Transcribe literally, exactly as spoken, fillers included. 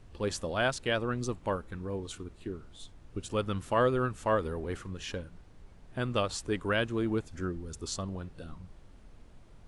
placed the last gatherings of bark and rose for the cures, which led them farther and farther away from the shed, and thus they gradually withdrew as the sun went down.